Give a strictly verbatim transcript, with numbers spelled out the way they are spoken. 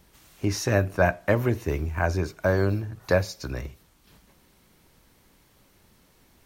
He said that everything has its own destiny.